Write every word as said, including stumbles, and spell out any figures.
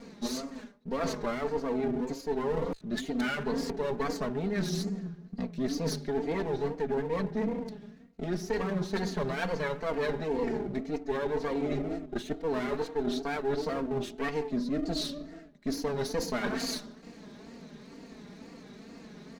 boas provas aí que serão destinadas para algumas famílias é, que se inscreveram anteriormente e serão selecionadas é, através de, de critérios aí estipulados pelo Estado, esses são alguns pré-requisitos que são necessários.